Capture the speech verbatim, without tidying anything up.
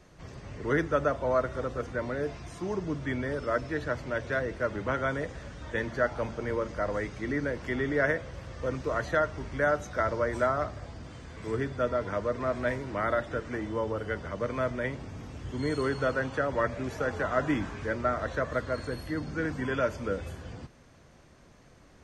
रोहितदादा पवार करत असल्यामुळे सूडबुद्धीने राज्य शासनाच्या एका विभागाने त्यांच्या कंपनीवर कारवाई केली केलेली आहे। परंतु अशा कुठल्याच कारवाईला रोहितदादा घाबरणार नाही, महाराष्ट्रातले युवा वर्ग घाबरणार नाही। तुम्ही रोहितदादांच्या वाढदिवसाच्या आधी त्यांना अशा प्रकारचं गिफ्ट जरी दिलेलं असलं